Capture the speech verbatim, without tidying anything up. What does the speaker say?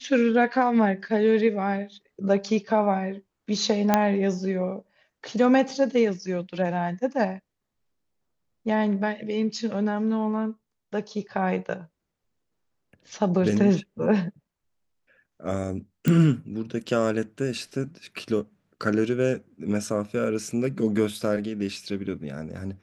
sürü rakam var. Kalori var, dakika var, bir şeyler yazıyor. Kilometre de yazıyordur herhalde de. Yani ben, benim için önemli olan dakikaydı. Sabır Benim için testi. de Eee, buradaki alette işte kilo kalori ve mesafe arasında o göstergeyi değiştirebiliyordu yani. Hani